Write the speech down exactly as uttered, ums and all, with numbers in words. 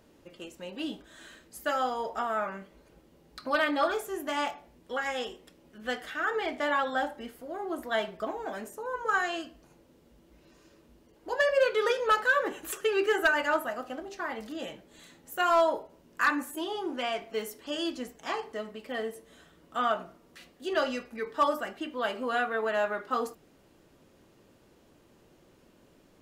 the case may be. So um what I noticed is that like the comment that I left before was like gone. So I'm like, well, maybe they're deleting my comments because like I was like, okay, let me try it again. So I'm seeing that this page is active because um you know, your your post, like people like whoever whatever post